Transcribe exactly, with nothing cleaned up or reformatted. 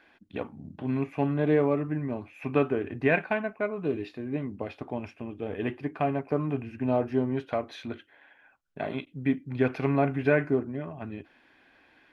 Ya bunun sonu nereye varır bilmiyorum. Suda da öyle. Diğer kaynaklarda da öyle işte. Dediğim gibi başta konuştuğumuzda elektrik kaynaklarını da düzgün harcıyor muyuz tartışılır. Yani bir yatırımlar güzel görünüyor. Hani